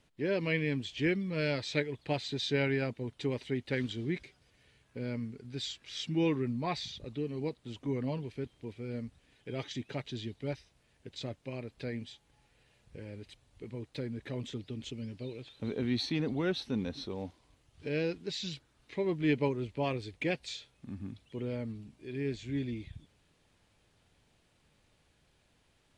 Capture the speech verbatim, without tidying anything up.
Yeah, my name's Jim. Uh, I cycle past this area about two or three times a week. Um, this smouldering mass, I don't know what is going on with it, but um, it actually catches your breath. It's that bad at times. Uh, it's about time the council done something about it. Have, have you seen it worse than this, or? Uh, this is probably about as bad as it gets, mm-hmm. but um, it is really